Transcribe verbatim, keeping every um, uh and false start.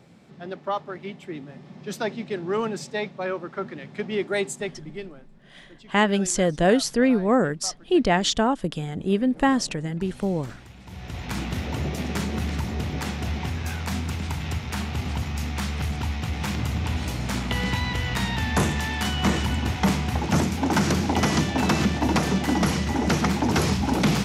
and the proper heat treatment. Just like you can ruin a steak by overcooking it. Could be a great steak to begin with. Having said those three words, he dashed off again, even faster than before.